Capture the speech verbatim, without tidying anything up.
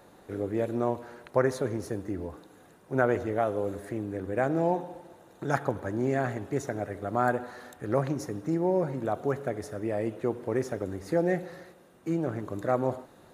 El gobierno por esos incentivos. Una vez llegado el fin del verano, las compañías empiezan a reclamar los incentivos y la apuesta que se había hecho por esas conexiones y nos encontramos